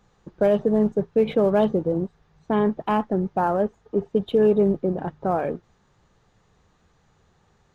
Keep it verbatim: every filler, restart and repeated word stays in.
The president's official residence, Sant Atham Palace, is situated in Athars.